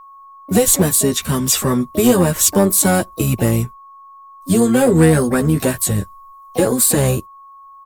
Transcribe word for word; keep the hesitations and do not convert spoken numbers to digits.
This message comes from B O F sponsor eBay. You'll know real when you get it. It'll say,